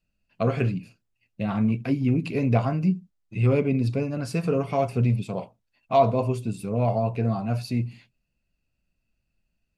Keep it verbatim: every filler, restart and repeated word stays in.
اروح الريف. يعني اي ويك اند عندي هوايه بالنسبه لي ان انا اسافر اروح اقعد في الريف بصراحه. اقعد بقى في وسط الزراعه كده مع نفسي.